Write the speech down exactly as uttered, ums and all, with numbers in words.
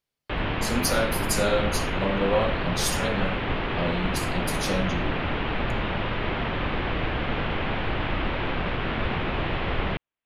Sometimes the terms longeron and stringer are used interchangeably.